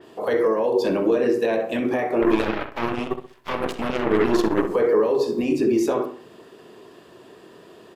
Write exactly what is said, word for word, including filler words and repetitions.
Quaker Oats, and what is that impact going to be on the county? How much money are we losing with Quaker Oats? It needs to be some.